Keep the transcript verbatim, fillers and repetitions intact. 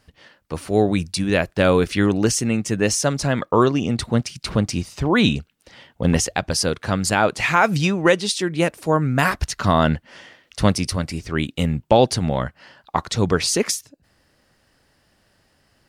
Before we do that, though, if you're listening to this sometime early in twenty twenty-three, when this episode comes out, have you registered yet for MappedCon twenty twenty-three in Baltimore, October sixth